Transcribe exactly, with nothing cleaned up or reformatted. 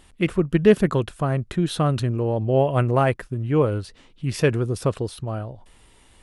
"It would be difficult to find two sons-in-law more unlike than yours," he said with a subtle smile.